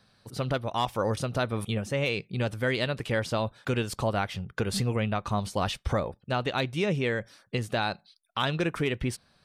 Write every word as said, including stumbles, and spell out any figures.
some type of offer or some type of, you know, say, hey, you know, at the very end of the carousel, go to this call to action, go to singlegrain dot com slash pro. Now, the idea here is that I'm going to create a piece